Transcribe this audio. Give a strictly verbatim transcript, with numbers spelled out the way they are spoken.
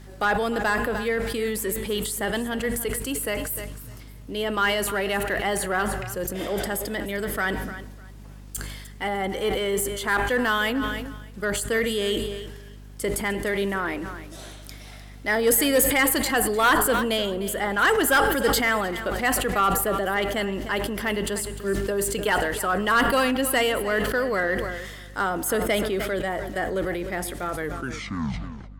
Bible in the back of your pews is page seven hundred sixty-six. Nehemiah is right after Ezra, so it's in the Old Testament near the front. And it is chapter nine, verse thirty-eight to ten thirty-nine. Now you'll see this passage has lots of names, and I was up for the challenge, but Pastor Bob said that I can I can kind of just group those together, so I'm not going to say it word for word. Um, so thank you for that, that liberty, Pastor Bob.